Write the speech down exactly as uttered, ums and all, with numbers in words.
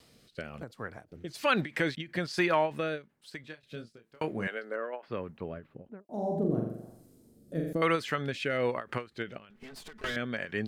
down. That's where it happens. It's fun because you can see all the suggestions that don't win, and they're also delightful. They're all delightful. And photos from the show are posted on Instagram at